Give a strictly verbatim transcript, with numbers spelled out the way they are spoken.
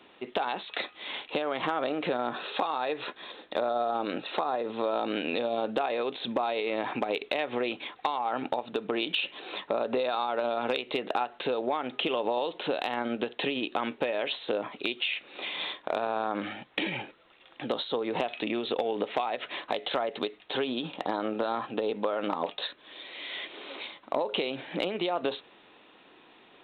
the task. Here we're having uh, five um, five um, uh, diodes by uh, by every arm of the bridge. Uh, they are uh, rated at uh, one kilovolt and three amperes uh, each. Um, so you have to use all the five. I tried with three and uh, they burn out. Okay, in the other